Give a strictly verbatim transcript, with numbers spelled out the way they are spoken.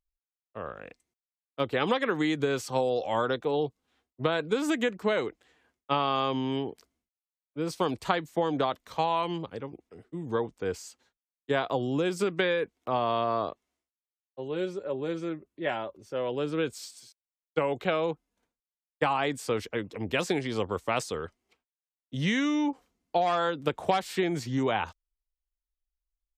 All right. Okay, I'm not going to read this whole article, but this is a good quote. Um, this is from typeform dot com. I don't know who wrote this. Yeah, Elizabeth, uh, Eliz Elizabeth, yeah, so Elizabeth Stokoe died, so she, I'm guessing she's a professor. You are the questions you ask.